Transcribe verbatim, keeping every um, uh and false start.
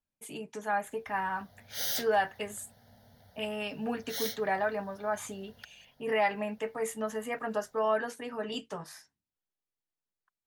y tú sabes que cada ciudad es eh, multicultural, hablemoslo así, y realmente pues no sé si de pronto has probado los frijolitos.